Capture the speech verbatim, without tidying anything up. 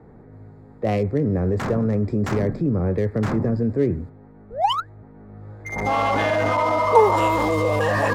I've written on this Dell nineteen C R T monitor from two thousand three.